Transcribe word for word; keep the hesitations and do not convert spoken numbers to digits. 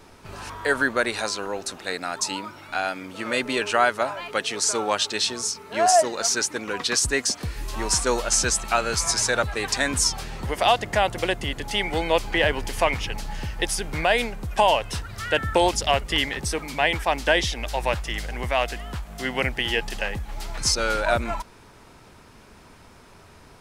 Everybody has a role to play in our team. Um, you may be a driver, but you'll still wash dishes, you'll still assist in logistics, you'll still assist others to set up their tents. Without accountability, the team will not be able to function. It's the main part that builds our team, it's the main foundation of our team, and without it, we wouldn't be here today. So, um,